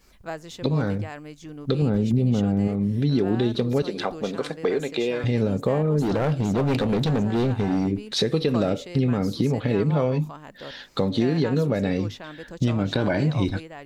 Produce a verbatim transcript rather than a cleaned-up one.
Warshauer Đúng rồi, Bombardierme đúng Junubi rồi, nhưng mà ví dụ đi trong quá trình học mình có phát biểu này kia hay là có gì đó thì giáo viên cộng điểm cho mình riêng thì sẽ có chênh lệch nhưng mà chỉ một hai điểm thôi. Còn chỉ hướng dẫn có bài này nhưng mà cơ bản thì thật